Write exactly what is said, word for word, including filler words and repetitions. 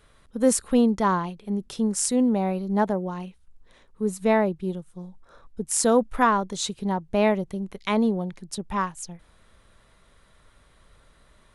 But this queen died, and the king soon married another wife, who was very beautiful, but so proud that she could not bear to think that anyone could surpass her.